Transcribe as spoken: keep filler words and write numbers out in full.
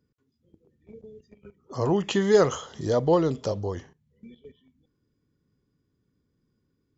руки вверх я болен тобой